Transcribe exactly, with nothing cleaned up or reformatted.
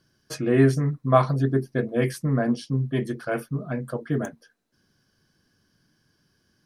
Lesen, machen Sie bitte dem nächsten Menschen, den Sie treffen, ein Kompliment.